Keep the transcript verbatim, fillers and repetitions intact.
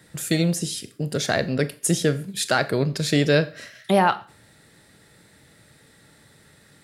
und Film sich unterscheiden. Da gibt es sicher starke Unterschiede. Ja.